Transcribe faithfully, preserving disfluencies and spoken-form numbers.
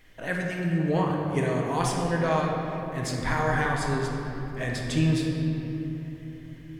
everything you want. You know, an awesome underdog and some powerhouses and some teams